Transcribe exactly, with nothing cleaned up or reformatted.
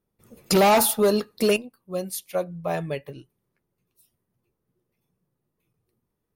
Glass will clink when struck by metal.